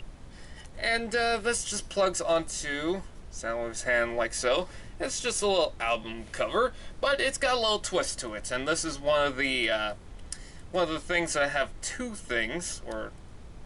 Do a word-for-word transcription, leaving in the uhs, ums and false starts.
And uh, this just plugs onto Soundwave's hand like so. It's just a little album cover, but it's got a little twist to it, and this is one of the uh, one of the things that have two things, or